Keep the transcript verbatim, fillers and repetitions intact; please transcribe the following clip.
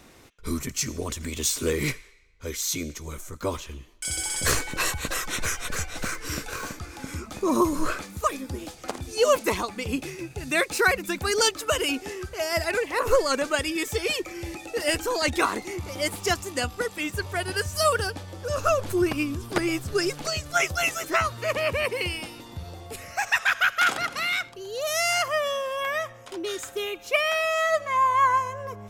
Who did you want me to slay? I seem to have forgotten. Oh, finally! You have to help me! They're trying to take my lunch money! And I don't have a lot of money, you see? It's all I got. It's just enough for a piece of bread and a soda. Oh, please, please, please, please, please, please, please help me! Yeah, Mister Chairman!